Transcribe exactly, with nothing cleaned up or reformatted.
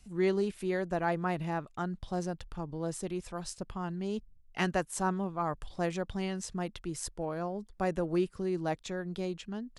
really feared that I might have unpleasant publicity thrust upon me, and that some of our pleasure plans might be spoiled by the weekly lecture engagement.